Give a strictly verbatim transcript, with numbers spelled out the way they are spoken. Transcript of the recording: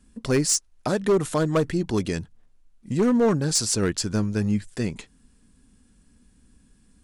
place I'd go to find my people again. You're more necessary to them than you think.